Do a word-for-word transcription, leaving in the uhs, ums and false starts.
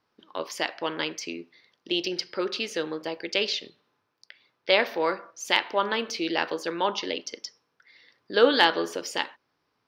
of S E P one ninety-two, leading to proteasomal degradation. Therefore, S E P one ninety-two levels are modulated. Low levels of S E P